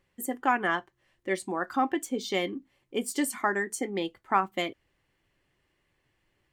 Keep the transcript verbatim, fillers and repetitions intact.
have gone up. There's more competition. It's just harder to make profit.